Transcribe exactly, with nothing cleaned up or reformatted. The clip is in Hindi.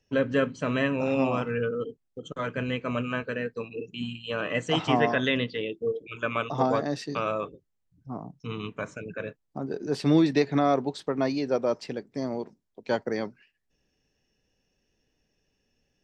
मतलब जब समय हो और हाँ कुछ और करने का मन ना करे तो मूवी या ऐसे ही चीजें कर हाँ लेनी चाहिए जो मतलब मन को हाँ बहुत ऐसे। अ, हाँ हम्म, प्रसन्न करे। हाँ ज- जैसे मूवीज देखना और बुक्स पढ़ना ये ज्यादा अच्छे लगते हैं, और तो क्या करें अब।